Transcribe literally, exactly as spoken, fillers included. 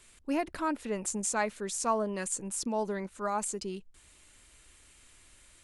We had confidence in Cypher's sullenness and smoldering ferocity.